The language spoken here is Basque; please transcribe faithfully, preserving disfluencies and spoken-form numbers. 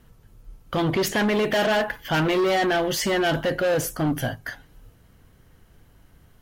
Konkista militarrak, familia nagusien arteko ezkontzak.